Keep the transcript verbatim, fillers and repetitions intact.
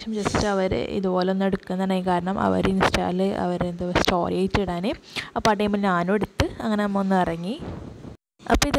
Just അവർ ഇതുപോലെ ഒന്ന് എടുക്കുന്നതാണ് കാരണം അവർ ഇൻസ്റ്റായിൽ അവരെന്തോ സ്റ്റോറി ആയിട്ട് ഇടാൻ. അപ്പോൾ ആ ടൈമിൽ ഞാനും എടുത്ത് അങ്ങനെ നമ്മൾ ഒന്ന് ഇറങ്ങി. അപ്പോൾ ഇത്